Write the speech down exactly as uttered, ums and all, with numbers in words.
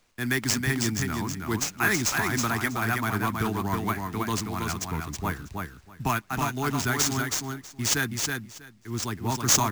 and make his and opinions, make his opinions known, known, which, which I think is fine, but I get why that might have rubbed Bill the wrong way. Bill doesn't want to outspoken player. But I thought Lloyd was excellent. He said, he said, it was like Welker saw